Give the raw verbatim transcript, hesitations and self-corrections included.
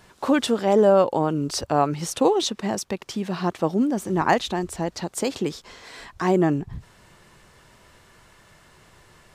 kulturelle und ähm, historische Perspektive hat, warum das in der Altsteinzeit tatsächlich einen